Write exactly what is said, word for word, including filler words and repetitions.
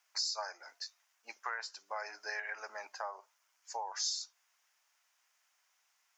silent, impressed by their elemental force.